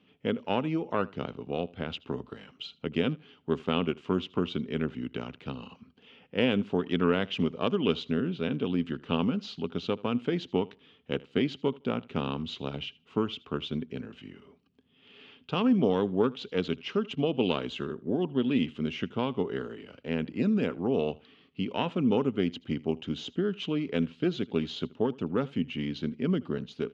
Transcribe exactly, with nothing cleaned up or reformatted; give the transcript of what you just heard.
and audio archive of all past programs. Again, we're found at first person interview dot com. And for interaction with other listeners and to leave your comments, look us up on Facebook at facebook dot com slash first person interview. Tommy Moore works as a church mobilizer at World Relief in the Chicago area, and in that role, he often motivates people to spiritually and physically support the refugees and immigrants that